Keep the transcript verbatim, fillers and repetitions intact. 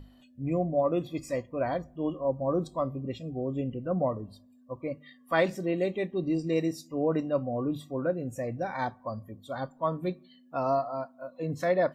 new modules which Sitecore adds, those uh, modules configuration goes into the modules. Okay, files related to this layer is stored in the modules folder inside the app config. So app config uh, uh, inside app